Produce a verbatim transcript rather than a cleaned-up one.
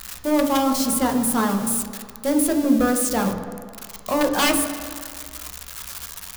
For a while she sat in silence, then suddenly burst out. "Oh, I...